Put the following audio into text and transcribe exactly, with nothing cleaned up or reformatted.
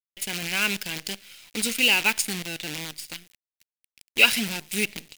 seltsamen Namen kannte und so viele Erwachsenenwörter benutzte. Joachim war wütend.